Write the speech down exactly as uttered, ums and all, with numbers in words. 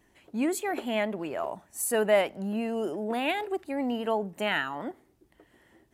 Use your hand wheel so that you land with your needle down